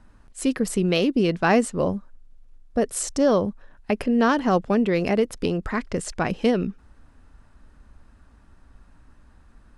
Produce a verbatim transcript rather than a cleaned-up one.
Secrecy may be advisable, but still, I could not help wondering at its being practiced by him.